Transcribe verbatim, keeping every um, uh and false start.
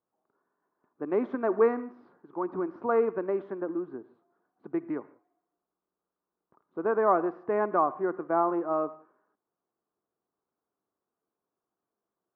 The nation that wins is going to enslave the nation that loses. It's a big deal. So there they are, this standoff here at the Valley of